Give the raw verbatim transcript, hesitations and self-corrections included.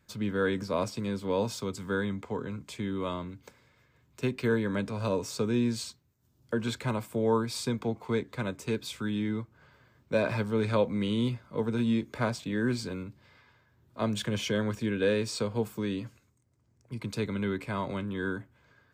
to be very exhausting as well. So it's very important to um, take care of your mental health. So these are just kind of four simple, quick kind of tips for you that have really helped me over the past years, and I'm just going to share them with you today. So hopefully you can take them into account when you're